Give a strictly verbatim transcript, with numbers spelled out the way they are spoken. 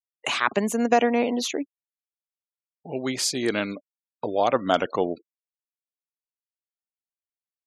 happens in the veterinary industry? Well, we see it in a lot of medical